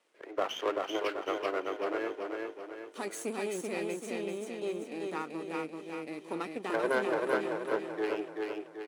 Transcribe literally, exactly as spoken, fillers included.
تاکسی های اینترنتی در واقع کمک دولت